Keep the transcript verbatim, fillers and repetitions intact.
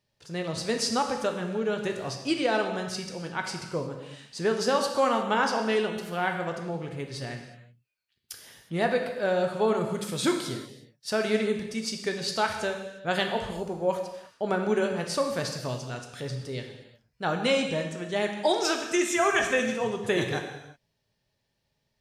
Op de Nederlandse Wind snap ik dat mijn moeder dit als ideale moment ziet om in actie te komen. Ze wilde zelfs Cornald Maas al mailen om te vragen wat de mogelijkheden zijn. Nu heb ik uh, gewoon een goed verzoekje. Zouden jullie een petitie kunnen starten waarin opgeroepen wordt om mijn moeder het Songfestival te laten presenteren? Nou nee, Bent, want jij hebt onze petitie ook nog steeds niet ondertekend.